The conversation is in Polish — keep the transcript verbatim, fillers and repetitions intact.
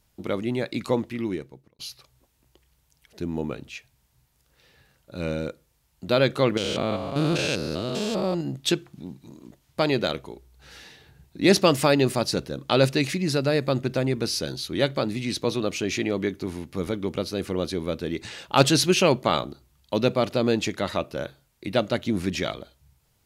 uprawnienia i kompiluje po prostu w tym momencie. Darek Kolbiak. Czy, panie Darku, jest pan fajnym facetem, ale w tej chwili zadaje pan pytanie bez sensu. Jak pan widzi sposób na przeniesienie obiektów efektu pracy na informacje obywateli? A czy słyszał pan o Departamencie K H T i tam takim wydziale?